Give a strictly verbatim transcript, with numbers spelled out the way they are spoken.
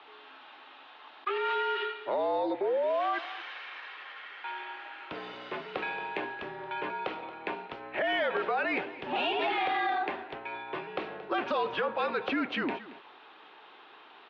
All aboard! Hey, everybody! Hey, Bill! Let's all jump on the choo-choo.